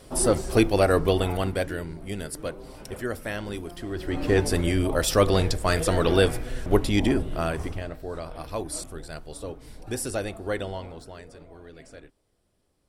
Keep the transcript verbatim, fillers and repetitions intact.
Of people that are building one-bedroom units, but if you're a family with two or three kids and you are struggling to find somewhere to live, what do you do uh, if you can't afford a, a house, for example? So this is, I think, right along those lines, and we're really excited.